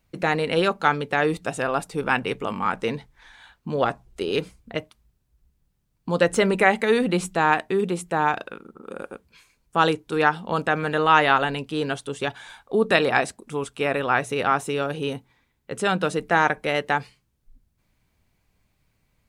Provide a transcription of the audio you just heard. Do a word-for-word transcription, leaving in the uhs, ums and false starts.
Tämä niin ei olekaan mitään yhtä sellaista hyvän diplomaatin muottia. Et, mutta et se, mikä ehkä yhdistää, yhdistää valittuja, on tämmöinen laaja-alainen kiinnostus ja uteliaisuuskin erilaisiin asioihin. Et se on tosi tärkeää.